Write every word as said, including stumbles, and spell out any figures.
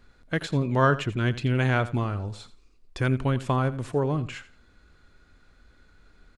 Excellent march of nineteen and a half miles. ten point five before lunch.